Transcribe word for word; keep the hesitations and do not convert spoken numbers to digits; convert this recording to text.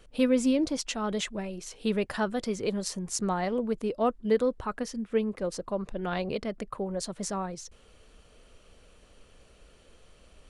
He resumed his childish ways. He recovered his innocent smile, with the odd little puckers and wrinkles accompanying it at the corners of his eyes.